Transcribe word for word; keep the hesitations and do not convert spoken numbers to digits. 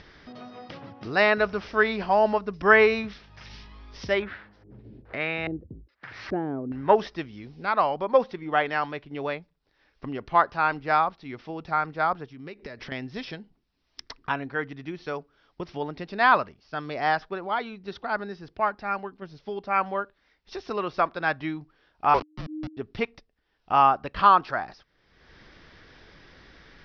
Land of the free, home of the brave, safe and sound. Most of you, not all, but most of you right now making your way from your part-time jobs to your full-time jobs. As you make that transition, I'd encourage you to do so with full intentionality. Some may ask, why are you describing this as part-time work versus full-time work? It's just a little something I do uh, to depict uh, the contrast.